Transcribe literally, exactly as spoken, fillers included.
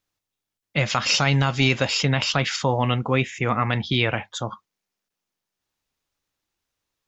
Efallai na fydd y llinellau ffôn yn gweithio am yn hir eto.